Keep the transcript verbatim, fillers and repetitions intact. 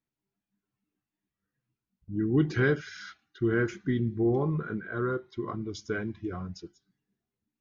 "You would have to have been born an Arab to understand," he answered.